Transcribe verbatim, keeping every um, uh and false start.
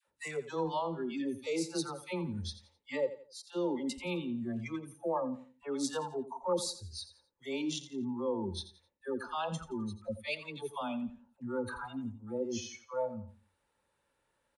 They have no longer either faces or fingers, yet still retaining their hue and form, they resemble corpses, ranged in rows, their contours but faintly defined under a kind of reddish shroud.